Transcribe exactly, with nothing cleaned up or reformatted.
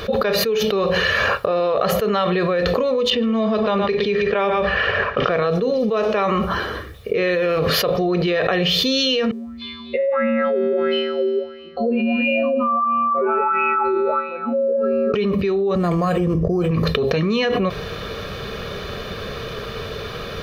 Все, что э, останавливает кровь, очень много там таких трав, кора дуба, там, э, саплодия ольхи. Корень пиона, марин корень, кто-то нет. Но...